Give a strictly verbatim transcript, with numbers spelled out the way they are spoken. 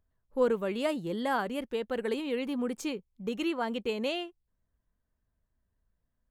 ஒரு வழியா எல்லா அரியர் பேப்பர்களையும் எழுதி முடிச்சு, டிகிரி வாங்கிட்டேனே...